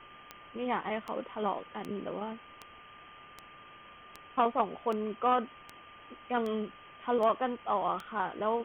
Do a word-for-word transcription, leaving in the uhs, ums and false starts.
ไม่อยากให้เขาทะเลาะกันแต่ว่าเขาสองคนก็ยังทะเลาะกันต่อค่ะแล้ว